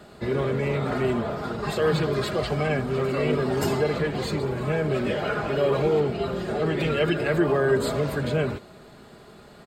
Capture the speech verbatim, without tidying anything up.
You know what I mean? I mean, Mister Irsay was a special man, you know what I mean? And we dedicated the season to him, and, you know, the whole, everything, everything, everywhere, it's went for Jim.